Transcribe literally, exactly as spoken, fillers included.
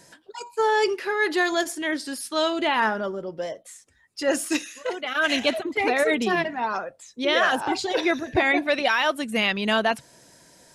let's uh, encourage our listeners to slow down a little bit. Just slow down and get some clarity. Take some time out. Yeah, yeah, especially if you're preparing for the I E L T S exam. You know, that's